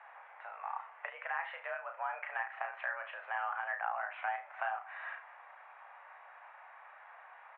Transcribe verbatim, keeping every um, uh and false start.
to them all. But you can actually do it with one Kinect sensor, which is now one hundred dollars, right? So